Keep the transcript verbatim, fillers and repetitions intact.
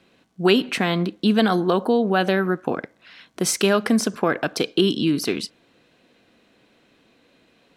weight trend, even a local weather report. The scale can support up to eight users.